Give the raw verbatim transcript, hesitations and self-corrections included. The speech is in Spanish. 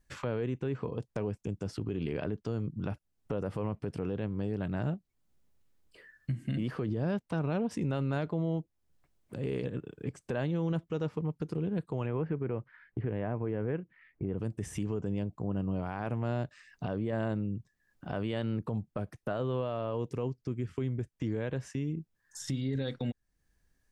fue a ver y todo, dijo, oh, esta cuestión está súper ilegal, esto en las plataformas petroleras en medio de la nada. Uh-huh. Y dijo, ya está raro, así, nada, nada como eh, extraño unas plataformas petroleras como negocio, pero dijeron, ya voy a ver. Y de repente sí, pues tenían como una nueva arma, habían, habían compactado a otro auto que fue a investigar así. Sí, era como